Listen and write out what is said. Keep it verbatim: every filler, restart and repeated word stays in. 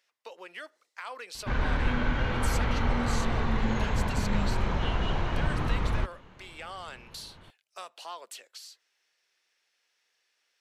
But when you're outing somebody with sexual assault, that's disgusting. There are things that are beyond uh, politics.